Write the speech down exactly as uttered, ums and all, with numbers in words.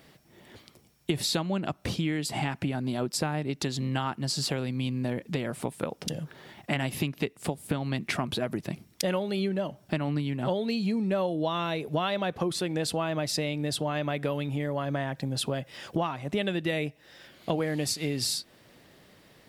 if someone appears happy on the outside, it does not necessarily mean they're, they are fulfilled. Yeah. And I think that fulfillment trumps everything. And only you know. And only you know. Only you know why. Why am I posting this? Why am I saying this? Why am I going here? Why am I acting this way? Why? At the end of the day, awareness is